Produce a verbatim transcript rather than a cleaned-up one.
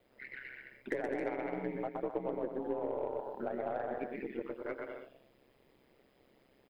de la liga me impactó como el que tuvo la llegada del equipo y sus profesores.